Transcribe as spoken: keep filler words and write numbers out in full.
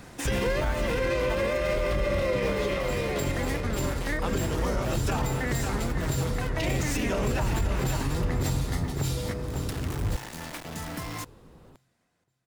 I'm in the world of darkness. Can't see no light.